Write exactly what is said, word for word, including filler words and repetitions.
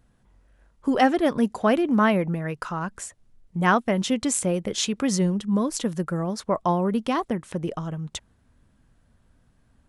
who evidently quite admired Mary Cox, now ventured to say that she presumed most of the girls were already gathered for the autumn term.